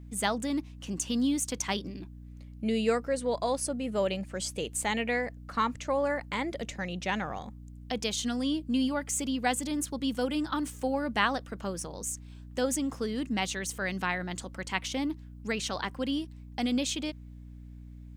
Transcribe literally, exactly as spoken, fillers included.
Zeldin continues to tighten. New Yorkers will also be voting for state senator, comptroller, and attorney general. Additionally, New York City residents will be voting on four ballot proposals. Those include measures for environmental protection, racial equity, an initiative